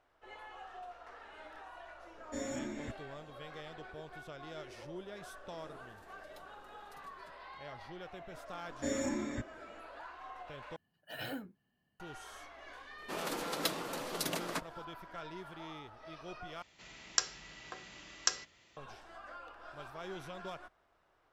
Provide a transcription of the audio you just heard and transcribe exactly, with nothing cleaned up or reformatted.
Vem pontuando, vem ganhando pontos ali a Júlia Storm. É a Júlia Tempestade. Tentou para poder ficar livre e golpear. Mas vai usando a